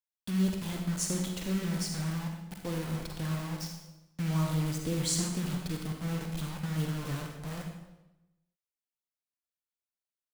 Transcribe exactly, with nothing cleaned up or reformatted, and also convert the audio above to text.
and it had been so determined now before he went to Gallows, and while he was there something had taken hold of him and made him go.